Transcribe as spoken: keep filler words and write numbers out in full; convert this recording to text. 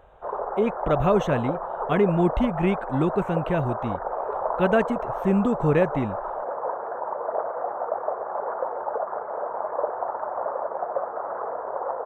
एक प्रभावशाली आणि मोठी ग्रीक लोकसंख्या होती, कदाचित सिंधू खोऱ्यातील